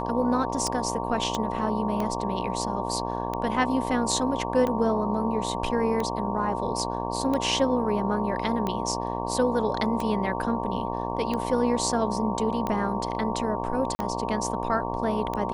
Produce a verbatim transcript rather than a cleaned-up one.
I will not discuss the question of how you may estimate yourselves, but have you found so much goodwill among your superiors and rivals, so much chivalry among your enemies, so little envy in their company, that you feel yourselves in duty bound to enter a protest against the part played by the